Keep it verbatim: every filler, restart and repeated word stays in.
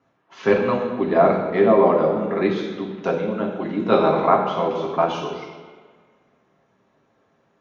Fer-ne un collar era alhora un risc d'obtenir una collita de raps als braços.